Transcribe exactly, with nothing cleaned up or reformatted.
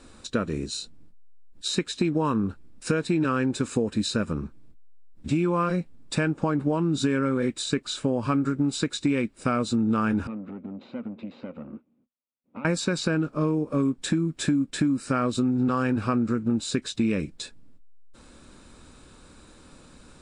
Studies. sixty-one, thirty-nine to forty-seven. D U I, ten point one zero eight six four six eight nine seven seven. I S S N zero zero two two two nine six eight.